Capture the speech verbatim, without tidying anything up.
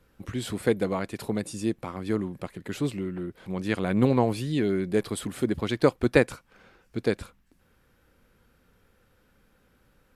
En plus, au fait d'avoir été traumatisé par un viol ou par quelque chose, le, le, comment dire, la non-envie euh, d'être sous le feu des projecteurs, peut-être, peut-être.